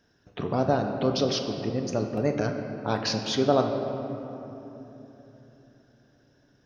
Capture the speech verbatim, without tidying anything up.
trobada en tots els continents del planeta, a excepció de la